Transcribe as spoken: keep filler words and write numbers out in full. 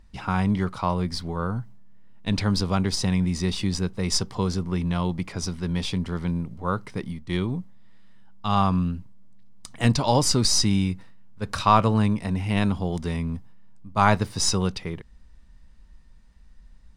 behind your colleagues were in terms of understanding these issues that they supposedly know because of the mission-driven work that you do. Um, and to also see the coddling and hand-holding by the facilitator.